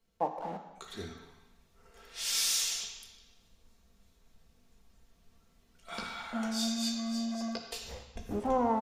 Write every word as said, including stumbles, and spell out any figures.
같아요. 그래요. 아, 음, 이상한